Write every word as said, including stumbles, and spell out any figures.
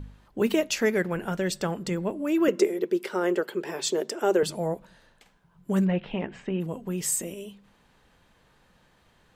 We get triggered when others don't do what we would do to be kind or compassionate to others, or when they can't see what we see.